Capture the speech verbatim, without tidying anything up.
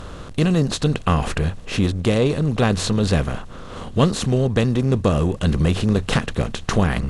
In an instant after, she is gay and gladsome as ever, once more bending the bow and making the catgut twang.